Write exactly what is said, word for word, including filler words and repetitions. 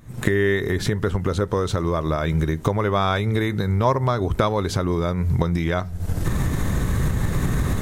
que eh, siempre es un placer poder saludarla, Ingrid. ¿Cómo le va, Ingrid? Norma, Gustavo le saludan. Buen día.